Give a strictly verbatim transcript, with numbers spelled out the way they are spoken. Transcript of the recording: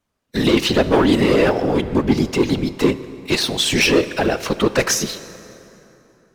Les filaments linéaires ont une mobilité limitée et sont sujets à la phototaxie.